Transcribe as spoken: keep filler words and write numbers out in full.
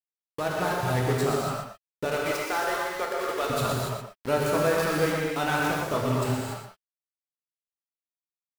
बर्बाद भएको छ, तर बिस्तारै कठोर बन्छ र समयसँगै अनासक्त हुन्छ।